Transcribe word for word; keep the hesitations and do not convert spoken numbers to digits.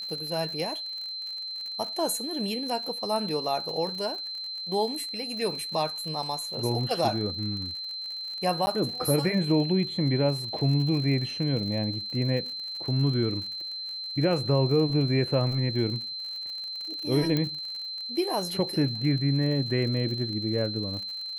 Çok da güzel bir yer. Hatta sanırım yirmi dakika falan diyorlardı. Orada dolmuş bile gidiyormuş Bartın'la Amasra arası. O Dolmuş kadar. gidiyor. Hmm. Ya vaktim Yok, olsa Karadeniz olduğu için biraz kumludur diye düşünüyorum. Yani gittiğine kumlu diyorum. Biraz dalgalıdır diye tahmin ediyorum. Öyle yani mi? birazcık Çok da girdiğine değmeyebilir gibi geldi bana.